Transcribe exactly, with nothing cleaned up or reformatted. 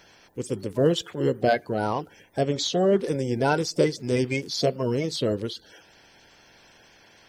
with a diverse career background, having served in the United States Navy Submarine Service,